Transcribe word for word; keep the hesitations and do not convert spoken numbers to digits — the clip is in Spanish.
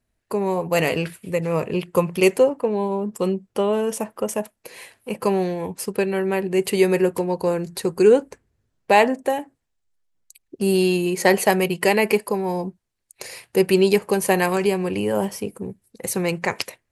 como, bueno, el, de nuevo, el completo, como con todas esas cosas, es como súper normal. De hecho, yo me lo como con chucrut, palta y salsa americana, que es como pepinillos con zanahoria molido, así como, eso me encanta.